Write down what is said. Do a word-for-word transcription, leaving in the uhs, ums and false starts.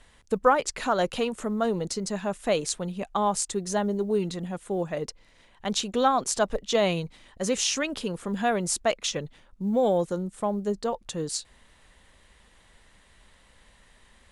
The bright colour came for a moment into her face when he asked to examine the wound in her forehead, and she glanced up at Jane, as if shrinking from her inspection more than from the doctor's.